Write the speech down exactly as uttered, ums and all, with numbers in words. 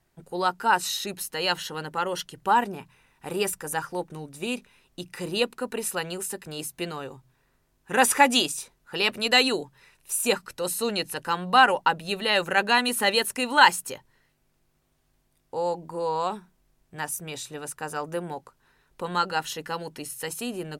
У кулака сшиб стоявшего на порожке парня, резко захлопнул дверь и крепко прислонился к ней спиною. «Расходись! Хлеб не даю! Всех, кто сунется к амбару, объявляю врагами советской власти!» «Ого!» — насмешливо сказал Дымок, помогавший кому-то из соседей